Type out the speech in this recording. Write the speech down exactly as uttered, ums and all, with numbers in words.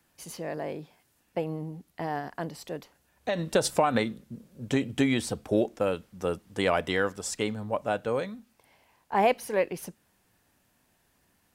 necessarily been uh, understood. And just finally, do, do you support the, the, the idea of the scheme and what they're doing? I absolutely support